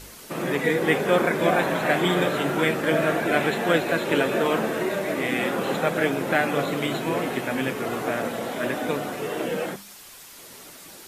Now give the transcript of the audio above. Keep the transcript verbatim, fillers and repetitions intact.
De que el lector recorra estos caminos y encuentre una, las respuestas que el autor eh, se está preguntando a sí mismo y que también le pregunta al lector.